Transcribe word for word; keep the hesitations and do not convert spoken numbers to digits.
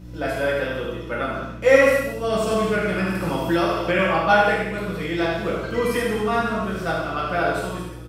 La ciudad de Call of Duty, perdón. Es unos zombies prácticamente como Flood, pero aparte que puedes conseguir la cura. Tú siendo humano empiezas a matar a los zombies